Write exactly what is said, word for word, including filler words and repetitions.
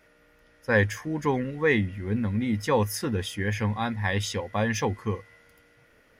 在初中为语文能力较次的学生安排小班授课。